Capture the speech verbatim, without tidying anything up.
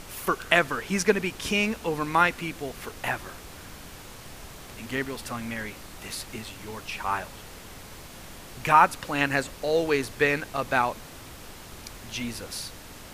forever. He's going to be king over my people forever. And Gabriel's telling Mary, this is your child. God's plan has always been about Jesus.